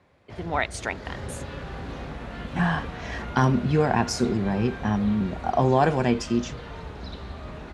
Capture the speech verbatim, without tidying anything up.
the more it strengthens. Yeah, um, you are absolutely right. Um, a lot of what I teach